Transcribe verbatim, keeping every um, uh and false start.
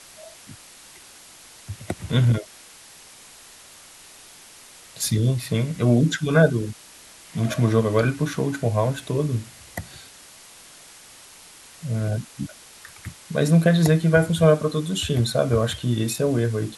Uhum. Sim, sim. O último, né, do o último jogo agora ele puxou o último round todo. É. Mas não quer dizer que vai funcionar para todos os times, sabe. Eu acho que esse é o erro aí